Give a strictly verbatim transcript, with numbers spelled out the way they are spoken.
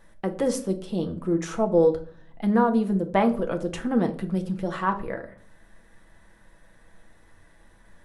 At this the king grew troubled, and not even the banquet or the tournament could make him feel happier.